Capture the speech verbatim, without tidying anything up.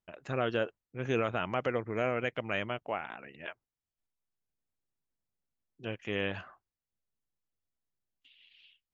ถ้าเราจะก็คือเราสามารถไปลงทุนแล้วเราได้กำไรมากกว่าอะไรเงี้ยโอเค